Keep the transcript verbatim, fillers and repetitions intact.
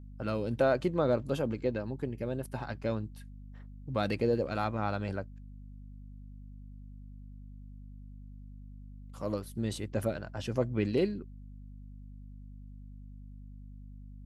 لو انت اكيد ما جربتهاش قبل كده، ممكن كمان نفتح اكونت وبعد كده تبقى العبها على مهلك. خلاص ماشي اتفقنا، اشوفك بالليل.